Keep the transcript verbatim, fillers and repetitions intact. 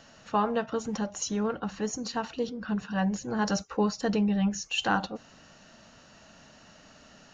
Form der Präsentation auf wissenschaftlichen Konferenzen hat das Poster den geringsten Status.